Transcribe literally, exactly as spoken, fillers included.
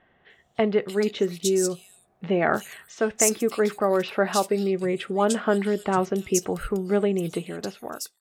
and it reaches you there. So thank you, Grief Growers, for helping me reach one hundred thousand people who really need to hear this work.